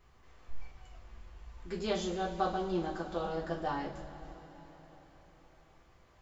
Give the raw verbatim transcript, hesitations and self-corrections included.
где живет баба нина которая гадает